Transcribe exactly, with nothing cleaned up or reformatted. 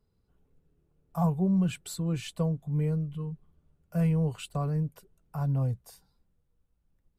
Algumas pessoas estão comendo em um restaurante à noite.